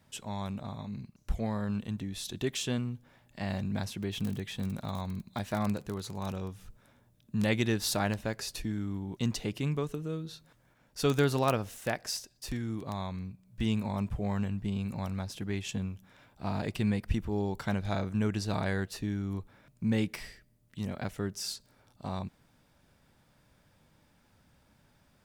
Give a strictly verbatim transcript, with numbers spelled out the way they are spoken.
on um, porn-induced addiction and masturbation addiction, um, I found that there was a lot of negative side effects to intaking both of those. So there's a lot of effects to um, being on porn and being on masturbation. Uh, it can make people kind of have no desire to make, you know, efforts. Um,